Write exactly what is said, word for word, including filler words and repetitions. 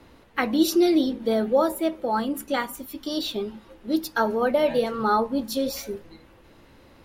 Additionally, there was a points classification which awarded a Mauvers jersey.